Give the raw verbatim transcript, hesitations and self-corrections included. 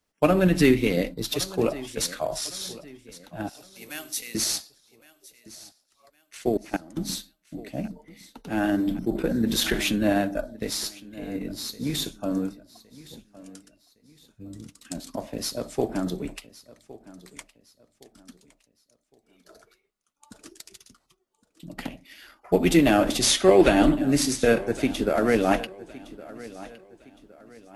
What I'm going to do here is just call it office costs. Uh, the amount is four pounds, okay, and we'll put in the description there that this is Usopone has office at four pounds a week. Okay. What we do now is just scroll down, and this is the the feature that I really like.